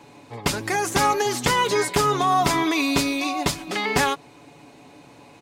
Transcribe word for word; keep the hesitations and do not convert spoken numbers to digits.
Cause all these strangers come over me.